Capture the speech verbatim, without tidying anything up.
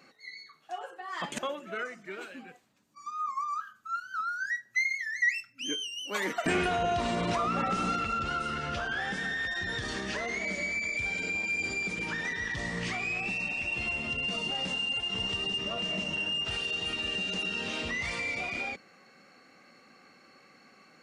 That was bad. That was very good. Yeah, wait.